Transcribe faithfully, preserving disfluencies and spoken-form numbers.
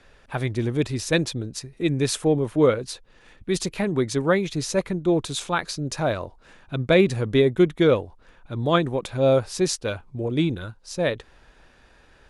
Having delivered his sentiments in this form of words, Mister Kenwigs arranged his second daughter's flaxen tail, and bade her be a good girl, and mind what her sister, Morlena, said.